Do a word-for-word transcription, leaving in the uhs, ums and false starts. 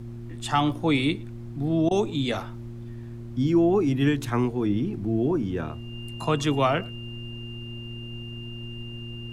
장호이 무오이야. 이오일일 장호이 무오이야. 거즈괄